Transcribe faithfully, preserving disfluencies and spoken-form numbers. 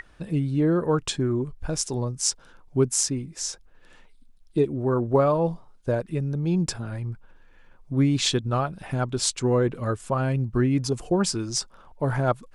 a year or two pestilence would cease. It were well that in the meantime we should not have destroyed our fine breeds of horses, or have